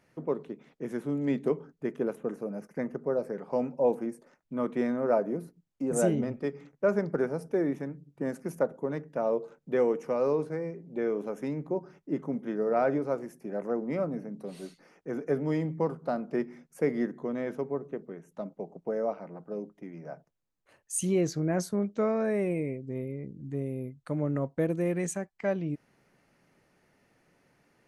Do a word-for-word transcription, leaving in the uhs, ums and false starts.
porque ese es un mito de que las personas creen que por hacer home office no tienen horarios y realmente sí. Las empresas te dicen tienes que estar conectado de ocho a doce, de dos a cinco y cumplir horarios, asistir a reuniones. Entonces es, es muy importante seguir con eso porque pues tampoco puede bajar la productividad. Sí, es un asunto de, de, de como no perder esa calidad